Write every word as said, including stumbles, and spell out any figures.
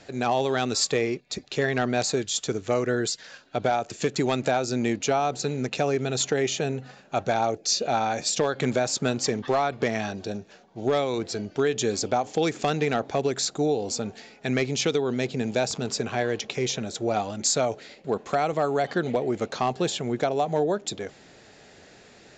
and all around the state, to carrying our message to the voters about the fifty-one thousand new jobs in the Kelly administration, about uh, historic investments in broadband and roads and bridges, about fully funding our public schools and, and making sure that we're making investments in higher education as well. And so we're proud of our record and what we've accomplished, and we've got a lot more work to do.